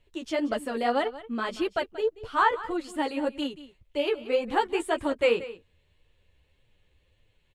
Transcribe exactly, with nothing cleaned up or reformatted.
Kitchen बसवल्यावर माझी पत्नी फार खुश झाली होती. ते वेधक दिसत होते.